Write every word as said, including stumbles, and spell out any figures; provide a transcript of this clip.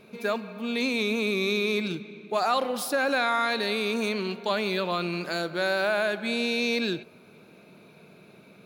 تضليل وأرسل عليهم طيرا أبابيل